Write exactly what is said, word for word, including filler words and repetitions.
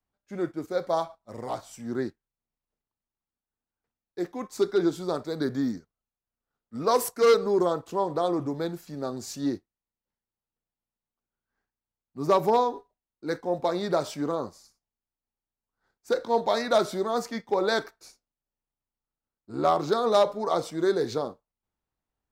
tu ne te fais pas rassurer. Écoute ce que je suis en train de dire. Lorsque nous rentrons dans le domaine financier, nous avons les compagnies d'assurance. Ces compagnies d'assurance qui collectent l'argent là pour assurer les gens.